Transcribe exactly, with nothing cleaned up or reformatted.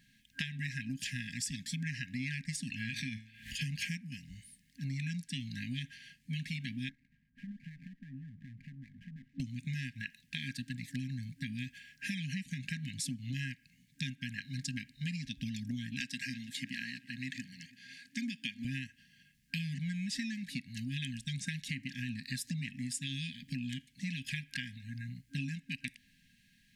การบริหารลูกค้าสิ่งที่บริหารได้ยากที่สุดเลยก็คือความคาดหวังอันนี้เรื่องจริงนะว่าบางทีแบบว่าถ้าลูกค้าคาดหวังความคาดหวังที่แบบสูงมากๆเนี่ยก็อาจจะเป็นอีกเรื่องหนึ่งแต่ว่าถ้าเราให้ความคาดหวังสูงมากเกินไปเนี่ยมันจะแบบไม่ดีต่อตัวเราด้วยและอาจจะทำ เค พี ไอ ไปไม่ถึงนะต้องบอกก่อนว่าเออมันไม่ใช่เรื่องผิดนะว่าเราต้องสร้าง เค พี ไอ หรือ estimate result ผลลัพธ์ที่เราคาดการณ์เพราะนั้นเป็นเรื่องปกติ